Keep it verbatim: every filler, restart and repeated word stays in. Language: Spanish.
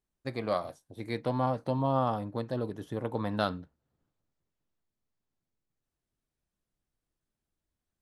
de que lo hagas. Así que toma, toma en cuenta lo que te estoy recomendando.